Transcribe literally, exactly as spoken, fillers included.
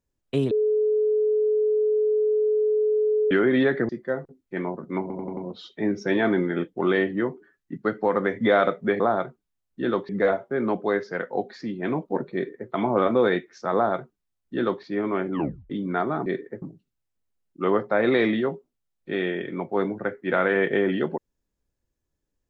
El... Yo diría que música que nos, nos enseñan en el colegio y pues por desgar, desgalar y el oxigaste no puede ser oxígeno porque estamos hablando de exhalar y el oxígeno es lo que inhalamos. que es- Luego está el helio, que no podemos respirar he- helio